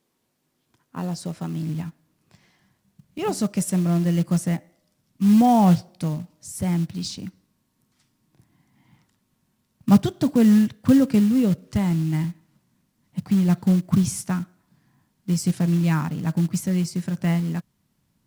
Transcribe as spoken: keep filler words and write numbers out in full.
alla sua famiglia. Io lo so che sembrano delle cose molto semplici, ma tutto quel, quello che lui ottenne, e quindi la conquista dei suoi familiari, la conquista dei suoi fratelli, la